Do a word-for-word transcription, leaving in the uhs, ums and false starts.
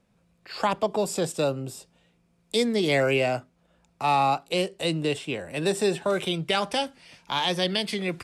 tropical systems in the area uh, in, in this year. And this is Hurricane Delta. Uh, as I mentioned in